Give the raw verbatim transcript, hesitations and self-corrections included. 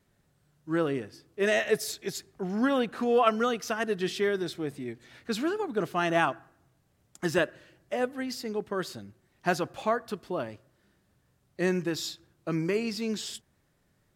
Really is. And it's, it's really cool. I'm really excited to share this with you. Because really what we're going to find out is that every single person has a part to play in this amazing story.